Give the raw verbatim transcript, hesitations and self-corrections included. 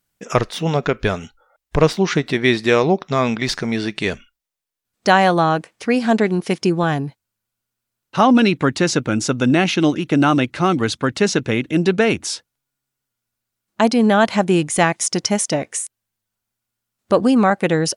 Арцун Акопян. Прослушайте весь диалог на английском языке. Dialogue three fifty-one. How many participants of the National Economic Congress participate in debates? I do not have the exact statistics. But we marketers